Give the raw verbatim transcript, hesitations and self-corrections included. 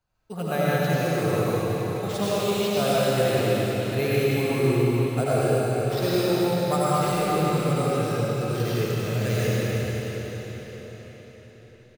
होननाया फसलनि फिथाइ जेरै रेगिं आरो खुसेरखौ माखासे